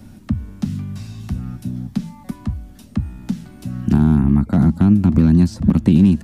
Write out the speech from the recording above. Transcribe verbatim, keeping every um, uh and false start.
Nah, maka akan tampilannya seperti ini.